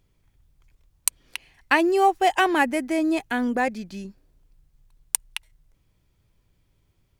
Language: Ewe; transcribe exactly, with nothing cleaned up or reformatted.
Anyiwo ƒe amadede nye aŋgbaɖiɖi.